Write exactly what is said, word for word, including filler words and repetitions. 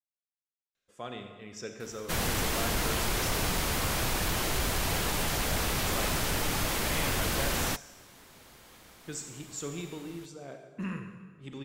Funny, and he said because of the black person. Because he, so he believes that he believes.